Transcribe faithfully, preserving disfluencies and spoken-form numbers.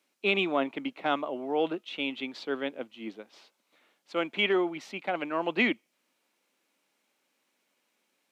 anyone can become a world-changing servant of Jesus. So in Peter, we see kind of a normal dude.